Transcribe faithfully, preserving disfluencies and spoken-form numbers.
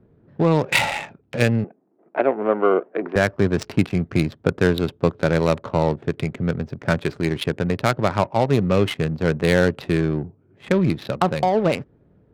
Well, and I don't remember exactly this teaching piece, but there's this book that I love called fifteen Commitments of Conscious Leadership, and they talk about how all the emotions are there to show you Of something. always.